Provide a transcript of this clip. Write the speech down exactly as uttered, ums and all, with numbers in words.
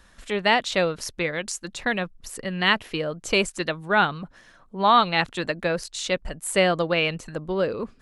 After that show of spirits, the turnips in that field tasted of rum, long after the ghost ship had sailed away into the blue.